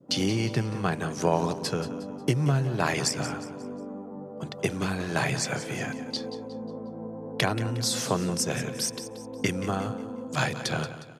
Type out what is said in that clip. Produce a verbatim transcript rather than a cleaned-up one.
mit jedem meiner Worte immer leiser und immer leiser wird, ganz von selbst immer weiter